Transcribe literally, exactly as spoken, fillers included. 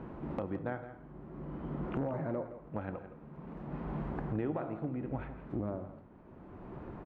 ở Việt Nam, ngoài Hà Nội. Ngoài Hà Nội. Nếu bạn ấy không đi nước ngoài. Vâng.